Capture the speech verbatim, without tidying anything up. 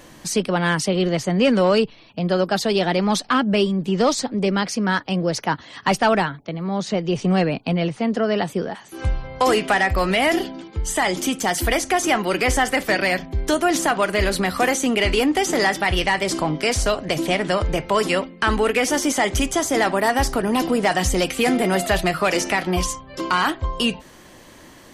sí que van a seguir descendiendo. Hoy, en todo caso, llegaremos a veintidós de máxima en Huesca. A esta hora tenemos diecinueve en el centro de la ciudad. Hoy para comer, salchichas frescas y hamburguesas de Ferrer. Todo el sabor de los mejores ingredientes en las variedades con queso, de cerdo, de pollo. Hamburguesas y salchichas elaboradas con una cuidada selección de nuestras mejores carnes. Ah, y